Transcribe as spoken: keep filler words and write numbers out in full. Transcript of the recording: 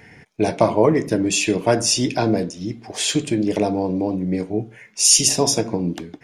La parole est à Monsieur Razzy Hammadi, pour soutenir l'amendement numéro six cent cinquante-deux.